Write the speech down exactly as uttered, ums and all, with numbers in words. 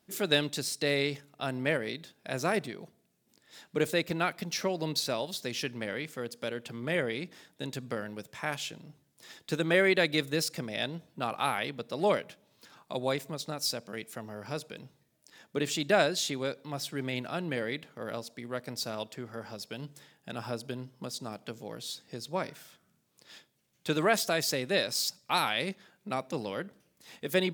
for them to stay unmarried, as I do. But if they cannot control themselves, they should marry, for it's better to marry than to burn with passion. To the married I give this command, not I, but the Lord. A wife must not separate from her husband. But if she does, she must remain unmarried, or else be reconciled to her husband, and a husband must not divorce his wife. To the rest I say this, I, not the Lord. If any